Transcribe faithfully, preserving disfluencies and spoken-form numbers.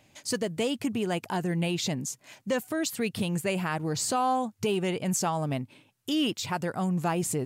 so that they could be like other nations. The first three kings they had were Saul, David, and Solomon. Each had their own vices.